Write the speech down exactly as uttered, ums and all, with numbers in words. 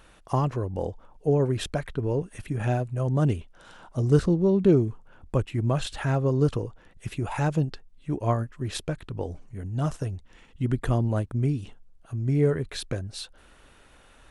honorable, or respectable if you have no money. A little will do, but you must have a little. If you haven't, you aren't respectable. You're nothing. You become like me, a mere expense.